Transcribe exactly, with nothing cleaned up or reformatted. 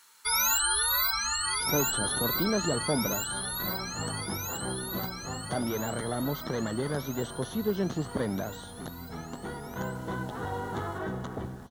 Colchas, cortinas y alfombras. También arreglamos cremalleras y descosidos en sus prendas.